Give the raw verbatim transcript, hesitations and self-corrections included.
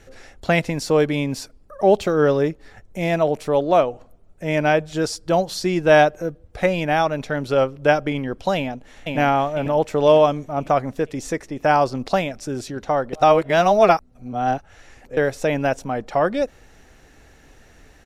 planting soybeans ultra early and ultra low. And I just don't see that uh, paying out in terms of that being your plan. Now, an ultra low, I'm I'm talking fifty, sixty thousand plants is your target. I would get on what I, they're saying that's my target.